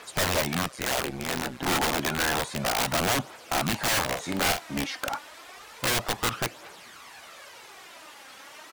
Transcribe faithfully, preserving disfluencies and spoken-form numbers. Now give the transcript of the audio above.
Staria iniciálmi druhorodeného syna Adama a Michalovho syna Miška. Bolo to perfektné.